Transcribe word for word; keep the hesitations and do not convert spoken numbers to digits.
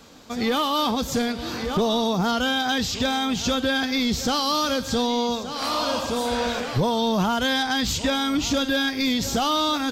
یا حسین گوهر عشقم شده ایثار تو، گوهر عشقم شده ایثار